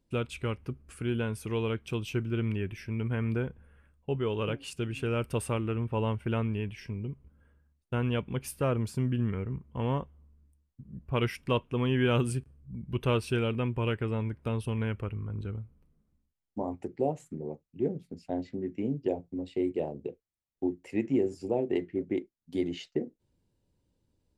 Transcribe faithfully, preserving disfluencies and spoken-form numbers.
çıkartıp freelancer olarak çalışabilirim diye düşündüm. Hem de hobi olarak işte bir şeyler tasarlarım falan filan diye düşündüm. Sen yapmak ister misin bilmiyorum ama paraşütle atlamayı birazcık bu tarz şeylerden para kazandıktan sonra yaparım bence ben. Mantıklı aslında, bak biliyor musun? Sen şimdi deyince aklıma şey geldi. Bu üç D yazıcılar da epey bir gelişti.